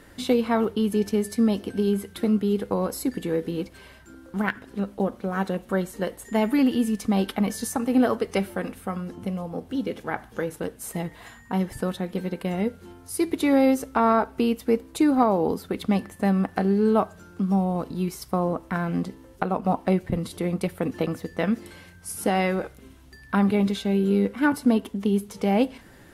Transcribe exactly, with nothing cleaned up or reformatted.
I'll show you how easy it is to make these twin bead or super duo bead wrap or ladder bracelets. They're really easy to make, and it's just something a little bit different from the normal beaded wrap bracelets, so I thought I'd give it a go. Super duos are beads with two holes, which makes them a lot more useful and a lot more open to doing different things with them. So I'm going to show you how to make these today.